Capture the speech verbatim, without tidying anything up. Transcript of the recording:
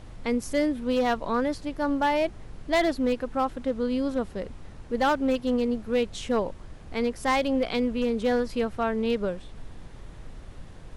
And since we have honestly come by it, let us make a profitable use of it, without making any great show and exciting the envy and jealousy of our neighbors.